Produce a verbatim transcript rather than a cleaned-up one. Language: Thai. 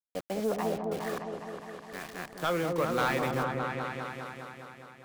เป็น ยู ไอ ถ้าอย่าลืมกดไลค์นะครับ